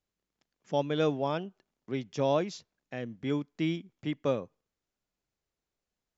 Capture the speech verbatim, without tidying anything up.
Formula One Rejoice and Beauty People